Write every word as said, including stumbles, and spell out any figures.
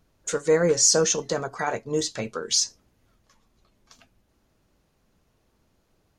for various Social Democratic newspapers.